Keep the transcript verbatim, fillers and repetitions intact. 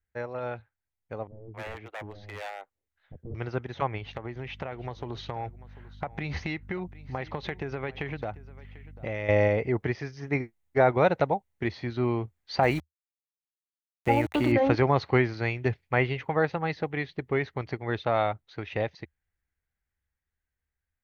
ela, ela vai vai ajudar ajudar você você a, a, pelo menos abrir sua mente. Talvez não te traga uma solução a princípio, mas com certeza vai te ajudar. É, eu preciso desligar agora, tá bom? Preciso sair, tenho tudo que bem. fazer umas coisas ainda. Mas a gente conversa mais sobre isso depois, quando você conversar com seu chefe.